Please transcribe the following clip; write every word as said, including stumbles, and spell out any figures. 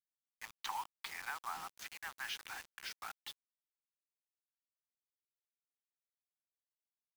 Im Tonkeller war am Federwäschelein gespannt.